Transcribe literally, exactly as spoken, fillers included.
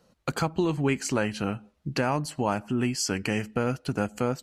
A couple of weeks later, Dowd's wife Lisa gave birth to their first